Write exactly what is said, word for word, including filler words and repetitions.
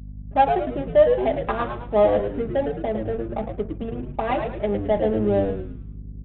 Prosecutors had asked for a prison sentence of between five and seven years.